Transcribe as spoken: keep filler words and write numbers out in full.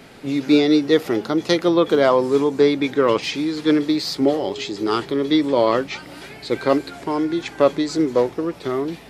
you be any different. Come take a look at our little baby girl. She's going to be small. She's not going to be large. So come to Palm Beach Puppies in Boca Raton.